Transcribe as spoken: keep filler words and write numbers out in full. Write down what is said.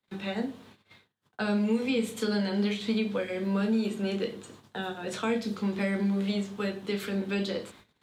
Japan, a movie is still an industry where money is needed. Uh, it's hard to compare movies with different budgets.